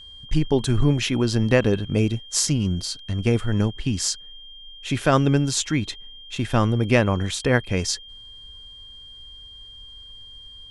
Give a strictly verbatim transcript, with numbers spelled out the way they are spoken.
People to whom she was indebted made scenes and gave her no peace. She found them in the street. She found them again on her staircase.